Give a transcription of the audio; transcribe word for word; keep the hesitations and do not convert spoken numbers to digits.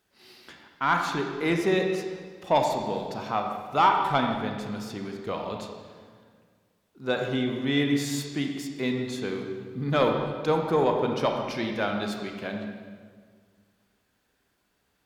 Actually, is it possible to have that kind of intimacy with God that he really speaks into? No, don't go up and chop a tree down this weekend.